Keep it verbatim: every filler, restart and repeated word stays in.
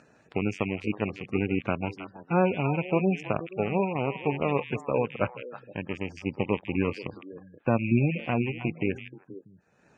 pone esa música, nosotros le gritamos, ay, ahora pon esta, o no, ahora ponga esta otra. Entonces es súper curioso. También algo que es